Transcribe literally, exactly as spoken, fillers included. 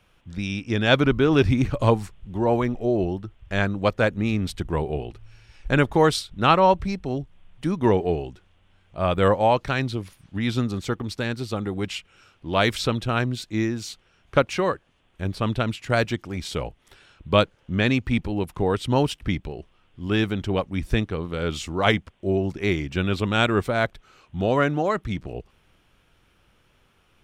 the inevitability of growing old and what that means to grow old. And of course, not all people do grow old. Uh, there are all kinds of reasons and circumstances under which life sometimes is cut short, and sometimes tragically so. But many people, of course, most people, live into what we think of as ripe old age. And as a matter of fact, more and more people